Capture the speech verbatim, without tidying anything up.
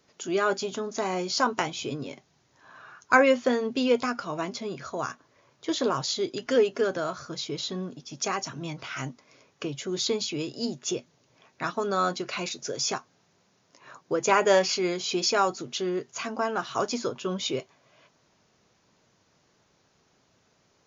主要集中在上半学年。二月份毕业大考完成以后啊，就是老师一个一个的和学生以及家长面谈，给出升学意见，然后呢就开始择校。我家的是学校组织参观了好几所中学，